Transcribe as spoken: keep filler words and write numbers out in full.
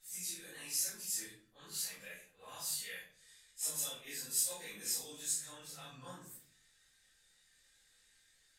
C two and A seventy-two on the same day last year. Samsung isn't stopping. This all just comes a month